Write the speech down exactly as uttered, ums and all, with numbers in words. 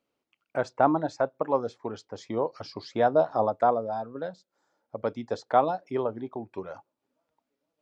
Està amenaçat per la desforestació associada a la tala d'arbres a petita escala i l'agricultura.